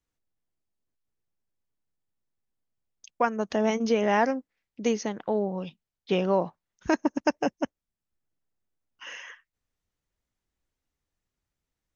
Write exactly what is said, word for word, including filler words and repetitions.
Cuando te ven llegar, dicen, uy, llegó.